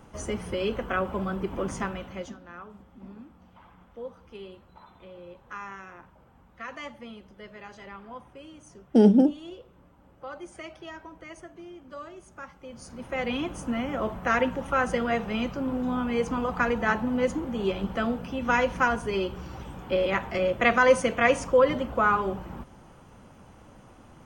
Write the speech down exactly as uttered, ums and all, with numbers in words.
ser feita para o Comando de Policiamento Regional, um, porque é, a, cada evento deverá gerar um ofício uhum. e pode ser que aconteça de dois partidos diferentes, né, optarem por fazer um evento numa mesma localidade no mesmo dia. Então, o que vai fazer é, é, prevalecer para a escolha de qual